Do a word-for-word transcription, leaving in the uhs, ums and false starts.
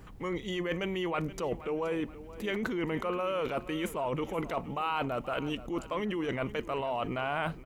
มึงอีเวนต์มันมีวันจบด้วยเที่ยงคืนมันก็เลิกอะตีสองทุกคนกลับบ้านอะแต่อันนี้กูต้องอยู่อย่างนั้นไปตลอดนะ